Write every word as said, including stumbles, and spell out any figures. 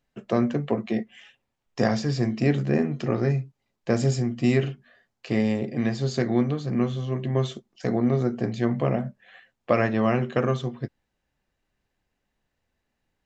importante porque te hace sentir dentro de, te hace sentir que en esos segundos, en esos últimos segundos de tensión para, para llevar el carro a su objetivo,